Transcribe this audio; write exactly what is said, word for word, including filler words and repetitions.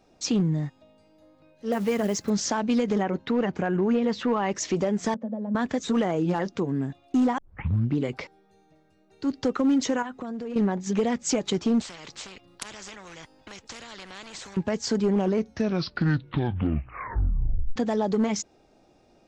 Sin. La vera responsabile della rottura tra lui e la sua ex fidanzata dall'amata Zuley Altun, Ila Bilek. Tutto comincerà quando Yilmaz, grazie a Çetin Serçe, Arazenul, metterà le mani su un pezzo di una lettera scritta da dalla domestica